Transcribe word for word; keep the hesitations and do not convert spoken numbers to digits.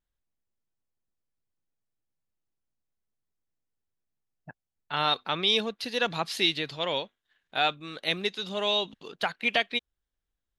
আহ, আমি হচ্ছে যেটা ভাবছি যে ধরো আহ, উম, এমনিতে ধরো চাকরি টাকরি